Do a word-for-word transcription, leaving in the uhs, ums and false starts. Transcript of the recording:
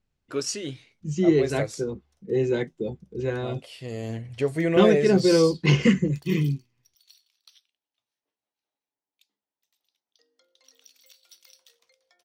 Sí, Sí, apuestas. exacto, exacto. O sea, Ok, yo fui uno no de mentira, pero esos.